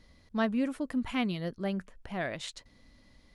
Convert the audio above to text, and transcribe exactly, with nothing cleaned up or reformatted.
My beautiful companion at length perished.